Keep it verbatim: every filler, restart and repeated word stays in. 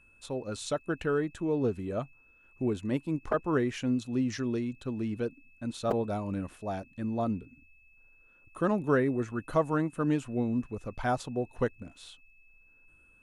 as secretary to Olivia, who was making preparations leisurely to leave it and settle down in a flat in London. Colonel Grey was recovering from his wound with a passable quickness.